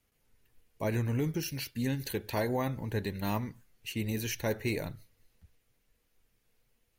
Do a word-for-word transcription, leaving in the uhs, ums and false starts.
Bei den Olympischen Spielen tritt Taiwan unter dem Namen „Chinesisch Taipeh“ an.